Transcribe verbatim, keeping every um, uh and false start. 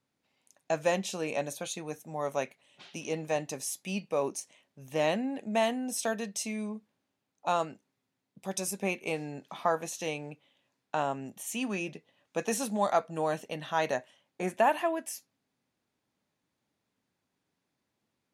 eventually, and especially with more of like the invent of speedboats, then men started to um, participate in harvesting um, seaweed, but this is more up north in Haida. Is that how it's...